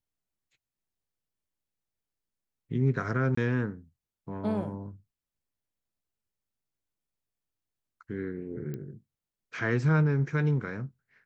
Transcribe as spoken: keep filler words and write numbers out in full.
이 나라는, 응. 어, 그, 잘 사는 편인가요?